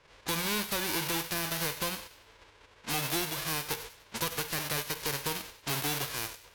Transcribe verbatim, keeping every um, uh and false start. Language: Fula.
ko min fawi e dow tamate tom mo goobu haako goɗɗo caggal feccere tom mo goobu haako